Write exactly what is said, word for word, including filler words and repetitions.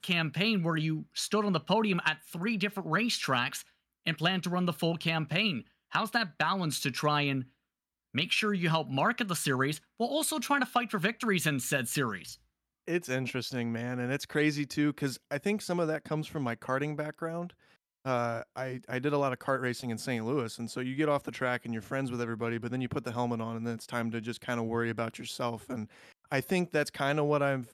campaign where you stood on the podium at three different racetracks and planned to run the full campaign. How's that balance to try and make sure you help market the series while also trying to fight for victories in said series? It's interesting, man, and it's crazy too, because I think some of that comes from my karting background. Uh, I, I did a lot of kart racing in Saint Louis, and so you get off the track and you're friends with everybody, but then you put the helmet on and then it's time to just kind of worry about yourself. And I think that's kind of what I've